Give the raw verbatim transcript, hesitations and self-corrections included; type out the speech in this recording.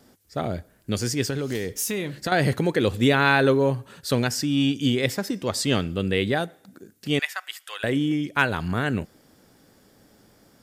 ¿sabes? No sé si eso es lo que... Sí. ¿Sabes? Es como que los diálogos son así. Y esa situación donde ella tiene esa pistola ahí a la mano.